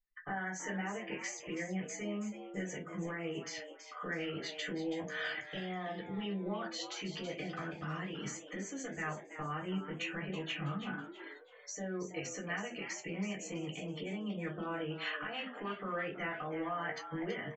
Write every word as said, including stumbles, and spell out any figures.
Uh, somatic experiencing is a great, great tool, and we want to get in our bodies. This is about body betrayal trauma. So somatic experiencing and getting in your body, I incorporate that a lot with